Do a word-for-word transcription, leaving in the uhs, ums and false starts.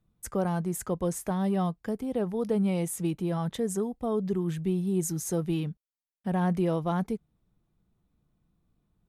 radijsko postajo, katere vodenje je Sveti Oče zaupal družbi Jezusovi. Radio Vatikan.